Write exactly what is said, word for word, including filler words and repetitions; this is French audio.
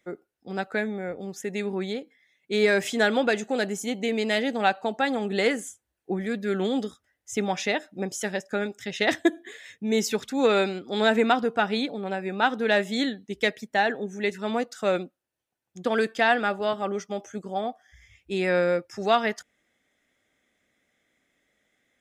euh, on a quand même, euh, on s'est débrouillé. Et euh, finalement, bah, du coup, on a décidé de déménager dans la campagne anglaise au lieu de Londres. C'est moins cher, même si ça reste quand même très cher. Mais surtout, euh, on en avait marre de Paris, on en avait marre de la ville, des capitales. On voulait vraiment être euh, dans le calme, avoir un logement plus grand et euh, pouvoir être